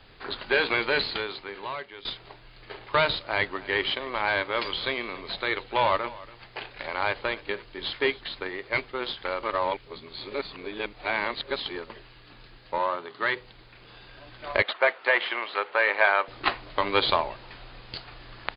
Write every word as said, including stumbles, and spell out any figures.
Mister Disney, this is the largest press aggregation I have ever seen in the state of Florida, and I think it bespeaks the interest of it all and the advocacy for the great expectations that they have from this hour.